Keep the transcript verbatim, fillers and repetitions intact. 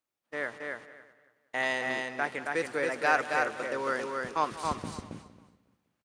There, there. And back in fifth grade, I got a pair, but they were in pumps.